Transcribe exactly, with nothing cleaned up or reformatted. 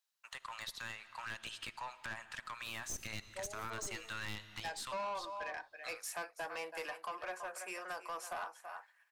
con esta con la disque compra, entre comillas, que, que estaban haciendo de, de la insumos. Compra, exactamente, las compras han sido una cosa